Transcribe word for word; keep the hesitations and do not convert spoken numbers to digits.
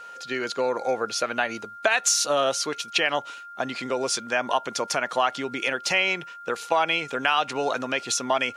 to do is go over to seven ninety The Bets, uh, switch the channel, and you can go listen to them up until ten o'clock. You'll be entertained. They're funny. They're knowledgeable, and they'll make you some money.